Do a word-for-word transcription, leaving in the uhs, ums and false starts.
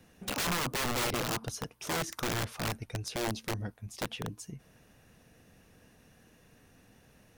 Honourable lady opposite, please clarify the concerns from her constituency.